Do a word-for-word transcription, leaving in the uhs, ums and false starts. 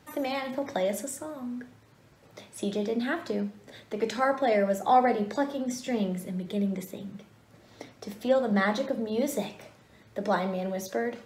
the man, he'll play us a song. C J didn't have to. The guitar player was already plucking strings and beginning to sing. To feel the magic of music, the blind man whispered.